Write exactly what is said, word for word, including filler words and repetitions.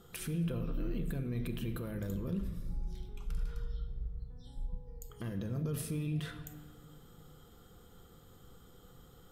filter, you can make it required as well. Add another field.